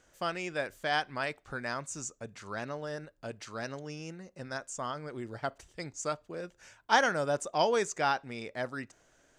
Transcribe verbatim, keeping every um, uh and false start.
Funny that Fat Mike pronounces adrenaline, adrenaline in that song that we wrapped things up with. I don't know. That's always got me every time.